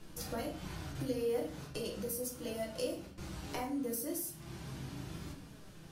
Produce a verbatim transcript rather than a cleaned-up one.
by player A. This is player A and this is